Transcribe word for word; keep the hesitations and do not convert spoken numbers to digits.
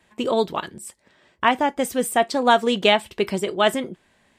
the old ones. I thought this was such a lovely gift because it wasn't